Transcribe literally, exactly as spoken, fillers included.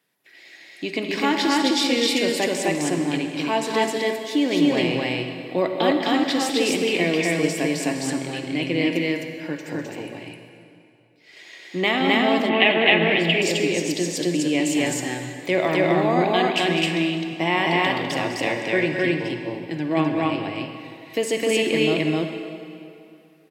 You can you consciously, consciously choose to affect, to affect someone in a positive, healing, healing way, or, or unconsciously, unconsciously and carelessly affect someone in a negative, negative hurtful, hurtful way. way. Now, now more than more ever, ever in the history of existence of B D S M, there are, there are more untrained, untrained bad adults out there hurting, hurting people in the wrong, wrong way, physically, physically emo-